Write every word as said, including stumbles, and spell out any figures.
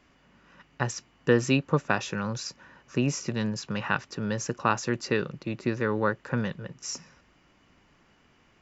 As busy professionals, these students may have to miss a class or two due to their work commitments.